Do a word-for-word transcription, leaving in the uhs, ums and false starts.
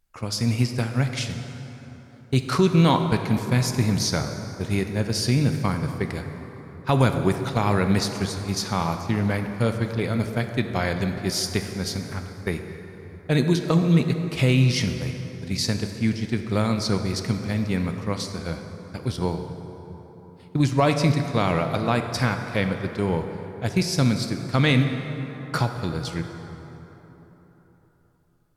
cross in his direction. He could not but confess to himself that he had never seen a finer figure. However, with Clara mistress of his heart, he remained perfectly unaffected by Olympia's stiffness and apathy, and it was only occasionally that he sent a fugitive glance over his compendium across to her. That was all. He was writing to Clara. A light tap came at the door. At his summons to "Come in," Coppola's replied.